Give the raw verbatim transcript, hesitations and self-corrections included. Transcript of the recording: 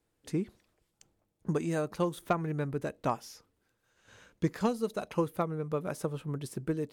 but you have a close family member that does. Because of that close family member that suffers from a disability,